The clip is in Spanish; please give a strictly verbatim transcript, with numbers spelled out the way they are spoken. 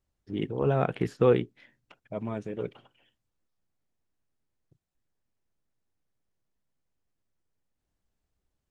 Y hola, aquí estoy. ¿Qué vamos a hacer hoy?